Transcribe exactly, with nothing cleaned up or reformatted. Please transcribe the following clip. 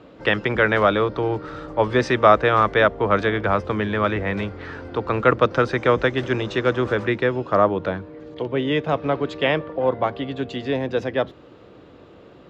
Camping करने वाले हो तो ऑब्वियस ही बात है वहाँ पे आपको हर जगह घास तो मिलने वाली है नहीं, तो कंकड़ पत्थर से क्या होता है कि जो नीचे का जो फैब्रिक है वो ख़राब होता है। तो भाई ये था अपना कुछ कैंप, और बाकी की जो चीज़ें हैं जैसा कि आप